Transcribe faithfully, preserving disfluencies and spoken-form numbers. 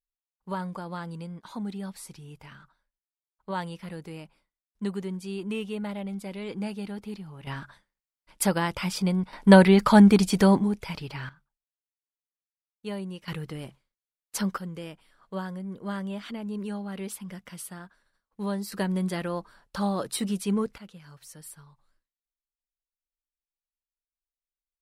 왕과 왕위는 허물이 없으리이다. 왕이 가로되 누구든지 네게 말하는 자를 내게로 데려오라. 저가 다시는 너를 건드리지도 못하리라. 여인이 가로되 청컨대 왕은 왕의 하나님 여호와를 생각하사 원수 갚는 자로 더 죽이지 못하게 하옵소서.